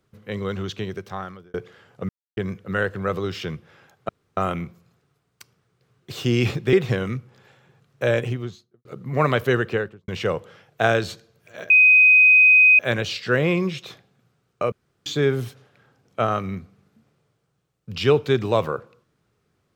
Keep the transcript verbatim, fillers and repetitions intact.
England, who was king at the time of the American, American Revolution. Um, he they did him, and he was one of my favorite characters in the show, as an estranged, abusive, um, jilted lover.